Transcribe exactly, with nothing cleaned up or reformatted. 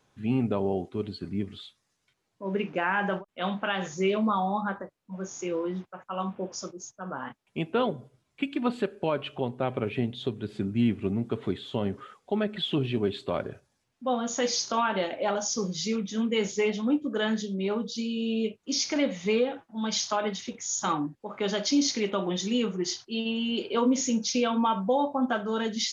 Vinda ao Autores e Livros. Obrigada. É um prazer, uma honra estar aqui com você hoje para falar um pouco sobre esse trabalho. Então, o que, que você pode contar para a gente sobre esse livro, Nunca Foi Sonho? Como é que surgiu a história? Bom, essa história ela surgiu de um desejo muito grande meu de escrever uma história de ficção, porque eu já tinha escrito alguns livros e eu me sentia uma boa contadora de,